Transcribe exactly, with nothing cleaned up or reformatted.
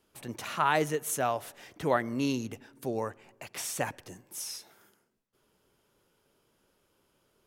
often ties itself to our need for acceptance.